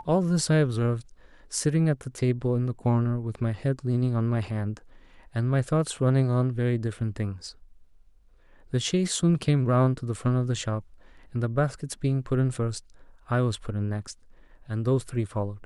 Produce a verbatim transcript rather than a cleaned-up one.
All this I observed, sitting at the table in the corner with my head leaning on my hand, and my thoughts running on very different things. The chaise soon came round to the front of the shop, and the baskets being put in first, I was put in next, and those three followed.